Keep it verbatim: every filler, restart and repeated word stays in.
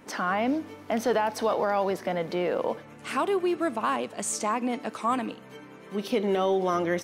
time, and so that's what we're always going to do. How do we revive a stagnant economy? We can no longer